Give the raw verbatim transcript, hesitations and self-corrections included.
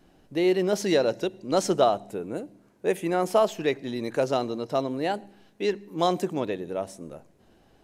değeri nasıl yaratıp nasıl dağıttığını ve finansal sürekliliğini kazandığını tanımlayan bir mantık modelidir aslında.